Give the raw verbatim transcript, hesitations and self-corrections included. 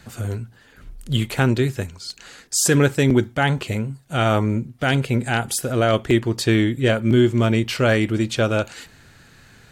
phone, you can do things. Similar thing with banking, um, banking apps that allow people to yeah move money, trade with each other.